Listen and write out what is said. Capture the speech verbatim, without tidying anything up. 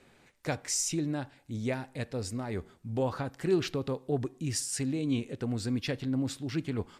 Как сильно я это знаю. Бог открыл что-то об исцелении этому замечательному служителю.